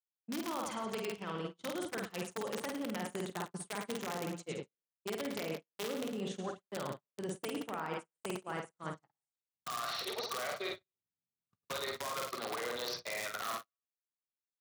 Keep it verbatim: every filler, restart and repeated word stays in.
Meanwhile, Talladega County, Childersburg High School is sending a message about distracted driving too. The other day, they were making a short film for the Safe Rides, Safe Lives contest. Uh, it was graphic, but it brought up an awareness, and um,